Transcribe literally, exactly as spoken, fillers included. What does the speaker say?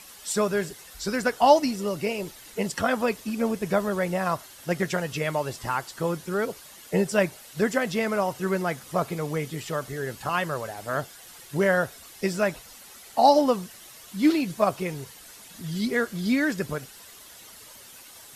So there's so there's like all these little games, and it's kind of like even with the government right now, like they're trying to jam all this tax code through, and it's like they're trying to jam it all through in like fucking a way too short period of time or whatever, where it's like all of you need fucking year, years to put